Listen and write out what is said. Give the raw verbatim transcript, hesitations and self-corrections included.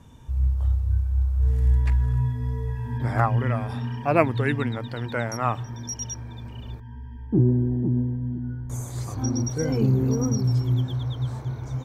なんや俺らアダムとイブになったみたいやな。さんぜんよんじゅう